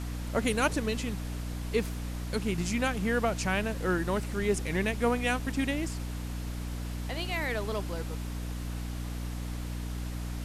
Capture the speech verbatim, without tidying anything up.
Okay, not to mention, if... Okay, did you not hear about China or North Korea's internet going down for two days? I think I heard a little blurb of